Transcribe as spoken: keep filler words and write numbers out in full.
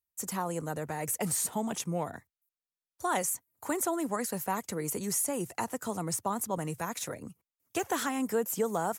Italian leather bags, and so much more. Plus, Quince only works with factories that use safe, ethical, and responsible manufacturing. Get the high-end goods you'll love